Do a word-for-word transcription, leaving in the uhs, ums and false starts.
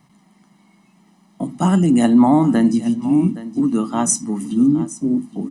On parle également d'individus ou de races bovines ou autres.